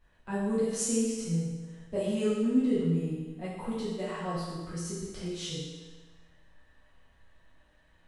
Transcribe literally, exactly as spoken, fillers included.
I would have seized him, but he eluded me and quitted the house with precipitation.